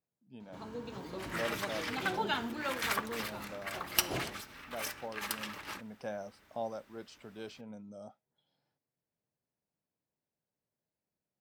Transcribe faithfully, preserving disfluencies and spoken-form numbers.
한국인 없어. 그냥 한국에 안 보려고 가는 거니까. That was part of being in the cast. All that rich tradition and the